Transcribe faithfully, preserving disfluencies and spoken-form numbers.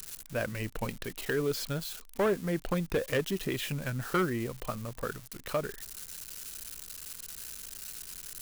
That may point to carelessness, or it may point to agitation and hurry upon the part of the cutter.